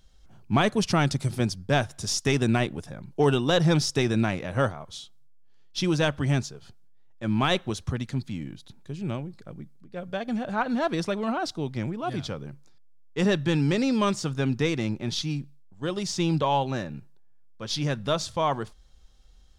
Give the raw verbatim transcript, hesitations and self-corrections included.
Mike was trying to convince Beth to stay the night with him, or to let him stay the night at her house. She was apprehensive, and Mike was pretty confused because, you know, we got, we, we got back in hot and heavy. It's like we're in high school again. We love yeah. each other. It had been many months of them dating, and she really seemed all in, but she had thus far refused